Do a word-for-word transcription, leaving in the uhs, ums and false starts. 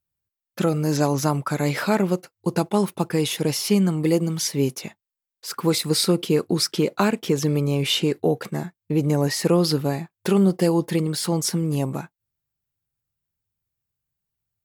Тронный зал замка Райхарвот утопал в пока еще рассеянном бледном свете. Сквозь высокие узкие арки, заменяющие окна, виднелось розовое, тронутое утренним солнцем небо.